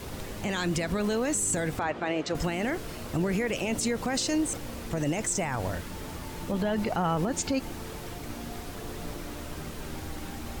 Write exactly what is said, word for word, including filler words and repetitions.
And I'm Deborah Lewis, Certified Financial Planner, and we're here to answer your questions for the next hour. Well, Doug, uh, let's take